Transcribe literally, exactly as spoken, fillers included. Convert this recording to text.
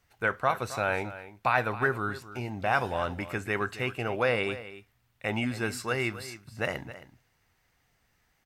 They're prophesying by the rivers in Babylon because they were taken away and used as slaves then.